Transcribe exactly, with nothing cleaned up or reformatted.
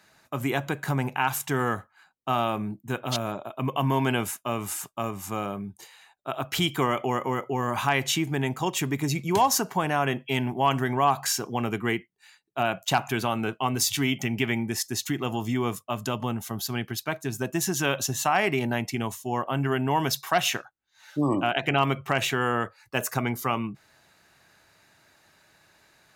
of the epic coming after um, the uh, a, a moment of of of um, a peak or or or, or high achievement in culture, because you, you also point out in, in Wandering Rocks, one of the great uh, chapters on the on the street and giving this the street level view of of Dublin from so many perspectives, that this is a society in nineteen oh four under enormous pressure, mm. uh, economic pressure that's coming from